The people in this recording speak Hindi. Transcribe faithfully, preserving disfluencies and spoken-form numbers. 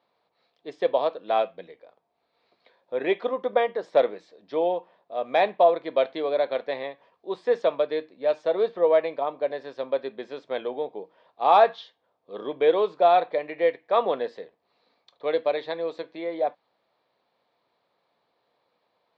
इससे बहुत लाभ मिलेगा। रिक्रूटमेंट सर्विस, जो मैन पावर की भर्ती वगैरह करते हैं उससे संबंधित या सर्विस प्रोवाइडिंग काम करने से संबंधित बिजनेसमैन लोगों को आज बेरोजगार कैंडिडेट कम होने से थोड़ी परेशानी हो सकती है या